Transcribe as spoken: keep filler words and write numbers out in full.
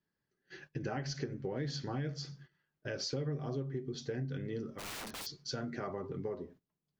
A dark-skinned boy smiles as several other people stand and kneel around his sand-covered body.